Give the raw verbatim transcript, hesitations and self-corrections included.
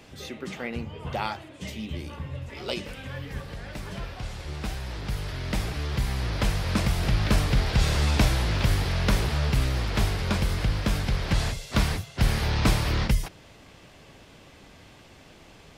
super training dot t v. Later.